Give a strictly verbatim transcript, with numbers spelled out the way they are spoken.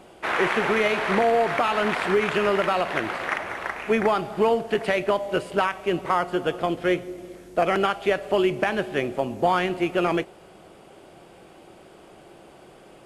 is to create more balanced regional development. We want growth to take up the slack in parts of the country that are not yet fully benefiting from buoyant economic